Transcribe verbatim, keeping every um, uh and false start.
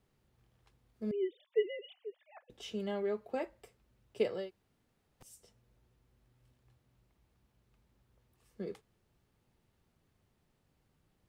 Let me just finish this cappuccino real quick. Get like. Let me